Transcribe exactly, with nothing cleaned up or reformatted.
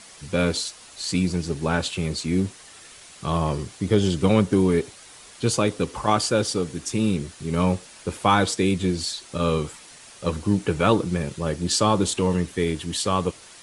best seasons of Last Chance U, um, because just going through it, just like the process of the team, you know, the five stages of of group development. Like we saw the storming phase, we saw the